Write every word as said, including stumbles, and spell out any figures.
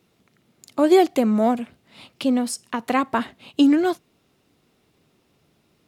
Odio el temor que nos atrapa y no nos